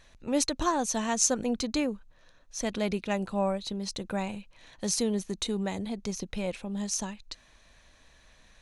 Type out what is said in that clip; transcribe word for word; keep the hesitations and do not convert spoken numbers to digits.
"Mister Palliser has something to do," said Lady Glencora to Mister Grey, as soon as the two men had disappeared from her sight.